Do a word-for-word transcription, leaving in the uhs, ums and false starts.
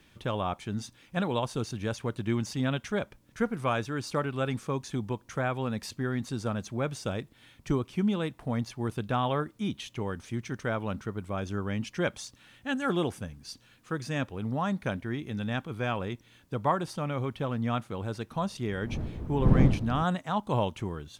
hotel options, and it will also suggest what to do and see on a trip. TripAdvisor has started letting folks who book travel and experiences on its website to accumulate points worth a dollar each toward future travel on TripAdvisor arranged trips. And they're little things. For example, in wine country in the Napa Valley, the Bardessono Hotel in Yountville has a concierge who will arrange non-alcohol tours